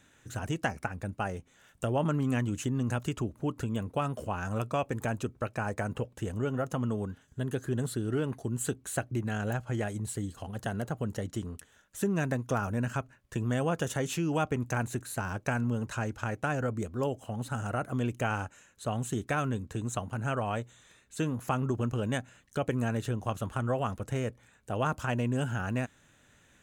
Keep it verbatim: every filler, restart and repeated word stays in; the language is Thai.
ศึกษาที่แตกต่างกันไปแต่ว่ามันมีงานอยู่ชิ้นหนึ่งครับที่ถูกพูดถึงอย่างกว้างขวางแล้วก็เป็นการจุดประกายการถกเถียงเรื่องรัฐธรรมนูญนั่นก็คือหนังสือเรื่องขุนศึกศักดินาและพญาอินทรีของอาจารย์ณัฐพลใจจริงซึ่งงานดังกล่าวเนี่ยนะครับถึงแม้ว่าจะใช้ชื่อว่าเป็นการศึกษาการเมืองไทยภายใต้ระเบียบโลกของสหรัฐอเมริกาสองพันสี่ร้อยเก้าสิบเอ็ดถึงสองพันห้าร้อยซึ่งฟังดูเผินๆเนี่ยก็เป็นงานในเชิงความสัมพันธ์ระหว่างประเทศแต่ว่าภายในเนื้อหาเนี่ย